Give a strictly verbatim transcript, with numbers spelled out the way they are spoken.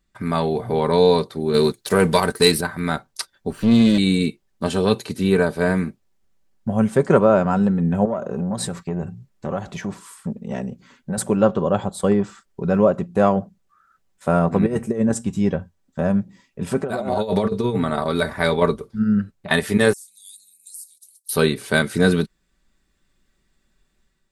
زحمة وحوارات و- وتروح البحر تلاقي زحمة، وفي نشاطات كتيرة، فاهم. ما هو الفكرة بقى يا معلم ان هو المصيف كده انت رايح تشوف يعني، الناس كلها بتبقى رايحة تصيف وده الوقت بتاعه، فطبيعي مم. تلاقي ناس كتيرة، فاهم. الفكرة لا، ما بقى. هو برضو، ما انا هقول لك حاجة برضو. مم. يعني في ناس صيف، فاهم، في ناس